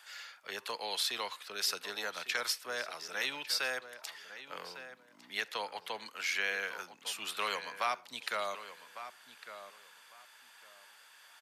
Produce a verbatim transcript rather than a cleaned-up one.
Je to o syroch, ktoré sa delia na čerstvé a zrejúce. Je to o tom, že sú zdrojom vápnika.